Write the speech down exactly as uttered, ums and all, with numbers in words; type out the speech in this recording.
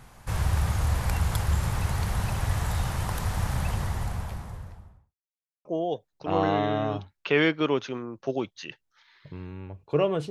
하고 그럴 아, 계획으로 지금 보고 있지. 음, 그러면